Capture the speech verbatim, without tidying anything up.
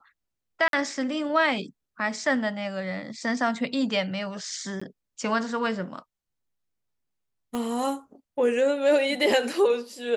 但是另外还剩的那个人身上却一点没有湿，请问这是为什么？啊，我真的没有一点头绪。